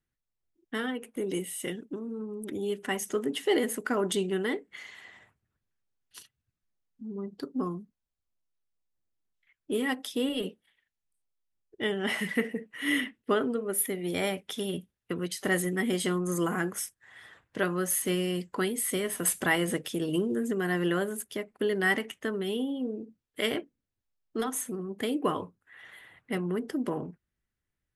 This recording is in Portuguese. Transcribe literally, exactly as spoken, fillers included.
Ai, que delícia. Hum, e faz toda a diferença o caldinho, né? Muito bom. E aqui, ah, quando você vier aqui, eu vou te trazer na região dos lagos para você conhecer essas praias aqui lindas e maravilhosas, que a culinária aqui também é, nossa, não tem igual. É muito bom.